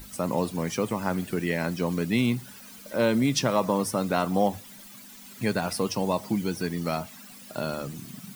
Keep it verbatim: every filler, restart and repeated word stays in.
مثلا آزمایشات رو همینطوری انجام بدین، می چقدر مثلا در ماه یا در سال شما باید پول بذارین و